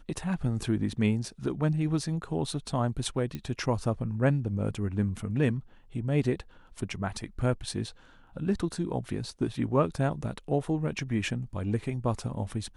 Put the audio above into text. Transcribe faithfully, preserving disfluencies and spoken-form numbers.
It happened through these means that when he was in course of time persuaded to trot up and rend the murderer limb from limb, he made it, for dramatic purposes, a little too obvious that he worked out that awful retribution by licking butter off his